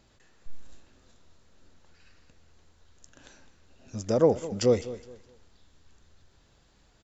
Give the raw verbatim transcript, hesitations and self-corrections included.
здоров джой